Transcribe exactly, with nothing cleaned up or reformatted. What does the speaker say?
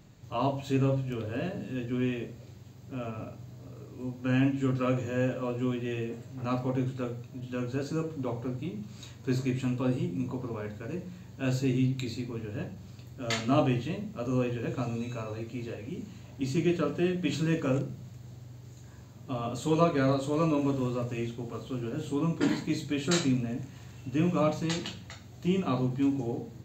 आप सिर्फ जो है जो ये बैंड जो ड्रग है और जो ये नार्कोटिक्स ड्रग ड्रग्स है सिर्फ डॉक्टर की प्रिस्क्रिप्शन पर ही इनको प्रोवाइड करें, ऐसे ही किसी को जो है ना बेचें, अदरवाइज जो है कानूनी कार्रवाई की जाएगी। इसी के चलते पिछले कल सोलह ग्यारह सोलह नवंबर दो हज़ार तेईस को परसों जो है सोलन पुलिस की स्पेशल टीम ने देवघाट से तीन आरोपियों को